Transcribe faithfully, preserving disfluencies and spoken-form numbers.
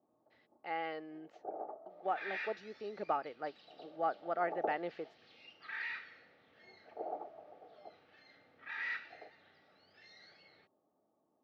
And what like what do you think about it? Like what what are the benefits?